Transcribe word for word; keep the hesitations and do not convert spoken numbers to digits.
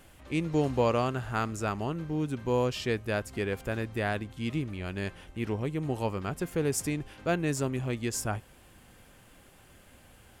این بمباران همزمان بود با شدت گرفتن درگیری میان نیروهای مقاومت فلسطین و نظامی‌های صهیونیستی